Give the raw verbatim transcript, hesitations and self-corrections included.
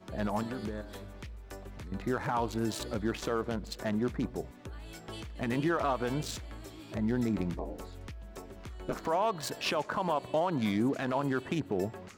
and on your bed, into your houses of your servants and your people, and into your ovens and your kneading bowls. The frogs shall come up on you and on your people,